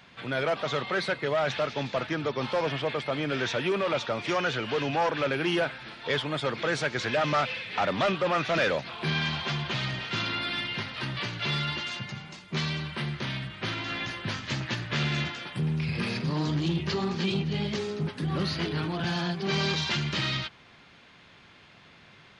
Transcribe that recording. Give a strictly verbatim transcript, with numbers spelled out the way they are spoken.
Una grata sorpresa que va a estar compartiendo con todos nosotros también el desayuno, las canciones, el buen humor, la alegría. Es una sorpresa que se llama Armando Manzanero. Qué bonito viven los enamorados.